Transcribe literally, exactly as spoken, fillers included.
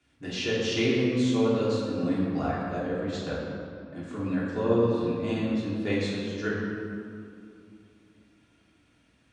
They shed shavings, sawdust, and lamp black at every step, and from their clothes and hands and faces dripped